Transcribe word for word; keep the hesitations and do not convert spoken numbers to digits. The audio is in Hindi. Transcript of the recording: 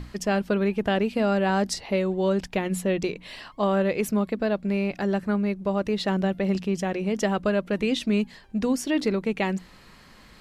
चार फरवरी की तारीख है और आज है वर्ल्ड कैंसर डे। और इस मौके पर अपने लखनऊ में एक बहुत ही शानदार पहल की जा रही है, जहां पर अब प्रदेश में दूसरे जिलों के कैंसर